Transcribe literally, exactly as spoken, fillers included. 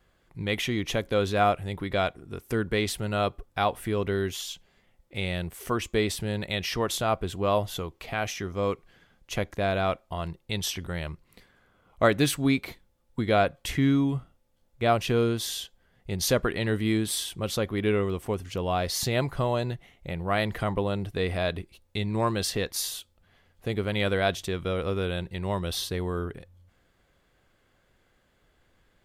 make sure you check those out. I think we got the third baseman up, outfielders, and first baseman and shortstop as well. So cast your vote. Check that out on Instagram. All right, this week we got two Gauchos in separate interviews, much like we did over the fourth of July. Sam Cohen and Ryan Cumberland, they had enormous hits. Think of any other adjective other than enormous. They were